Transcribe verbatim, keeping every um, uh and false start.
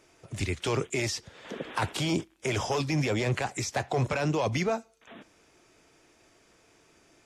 Director, es, ¿aquí el holding de Avianca está comprando a Viva?